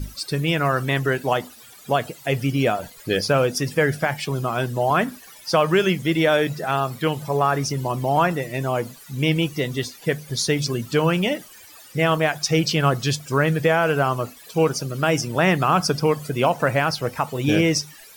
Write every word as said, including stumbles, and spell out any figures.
to me, and I remember it like like a video. Yeah. So it's it's very factual in my own mind. So I really videoed um, doing Pilates in my mind, and I mimicked and just kept procedurally doing it. Now I'm out teaching, I just dream about it. Um, I've taught at some amazing landmarks. I taught for the Opera House for a couple of years.